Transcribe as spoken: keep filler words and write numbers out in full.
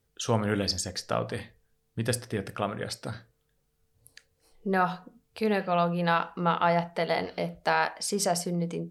Suomen yleisin seksitauti. Mitä te tiedätte klamydiasta? No, gynekologina mä ajattelen, että sisäsynnytin